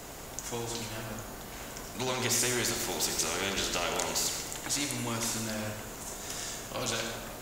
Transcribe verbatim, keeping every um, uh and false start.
Falls me never. The longest series of Force X, I only just die once. It's even worse than, uh, what was it?